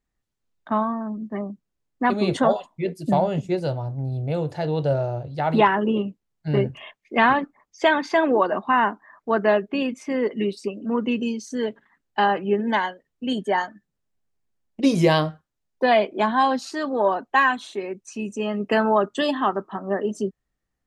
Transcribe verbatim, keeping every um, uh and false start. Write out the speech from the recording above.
哦，对，那因为访不错，问学者，访嗯，问学者嘛，你没有太多的压力。压力，对。嗯然后像像我的话，我的第一次旅行目的地是呃云南丽江，丽江。对，然后是我大学期间跟我最好的朋友一起。